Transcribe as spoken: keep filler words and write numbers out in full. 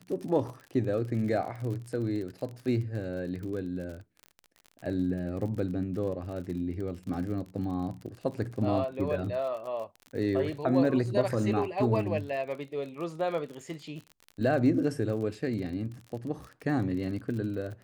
تطبخ كذا وتنقعه وتسوي وتحط فيه آه، اللي هو ال- الرب البندورة هذه اللي هو معجون الطماط، وتحط لك اه طماط اللي هو ال- كذا. اه اه اي، طيب هو وتحمر لك الرز ده بصل مع بغسله الاول ثوم. ولا ما بيد... الرز ده ما بيتغسلش؟ لا، بيتغسل اول شيء، يعني انت تطبخ كامل، يعني كل ال...